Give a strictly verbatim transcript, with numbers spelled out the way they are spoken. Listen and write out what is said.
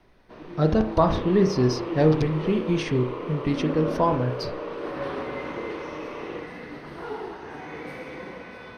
Other past releases have been reissued in digital formats.